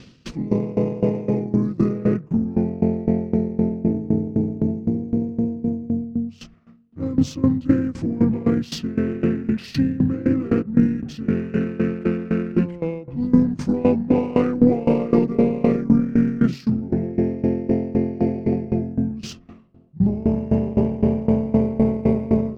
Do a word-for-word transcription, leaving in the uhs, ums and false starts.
flower that grows, and someday for my sake she may let me take a bloom from my wild Irish rose. Mother,